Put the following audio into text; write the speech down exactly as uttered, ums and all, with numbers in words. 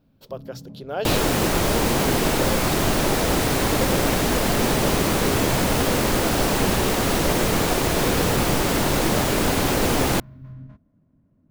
Подкаста «Кинач».